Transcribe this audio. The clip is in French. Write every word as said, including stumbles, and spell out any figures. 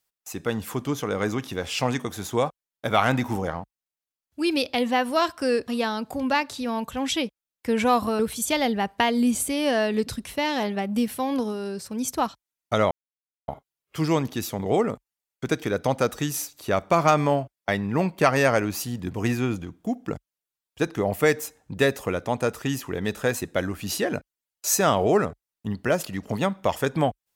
C'est pas une photo sur les réseaux qui va changer quoi que ce soit. Elle va rien découvrir. Hein. Oui, mais elle va voir qu'il y a un combat qui est enclenché. Que genre, euh, l'officiel, elle va pas laisser euh, le truc faire, elle va défendre euh, son histoire. Alors, toujours une question de rôle. Peut-être que la tentatrice, qui apparemment a une longue carrière elle aussi de briseuse de couple, peut-être qu'en fait, d'être la tentatrice ou la maîtresse et pas l'officiel, c'est un rôle, une place qui lui convient parfaitement.